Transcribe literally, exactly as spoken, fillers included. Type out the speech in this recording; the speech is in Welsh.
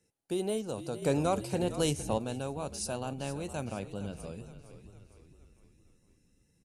Bu'n aelod o Gyngor Cenedlaethol Menywod Seland Newydd am rai blynyddoedd.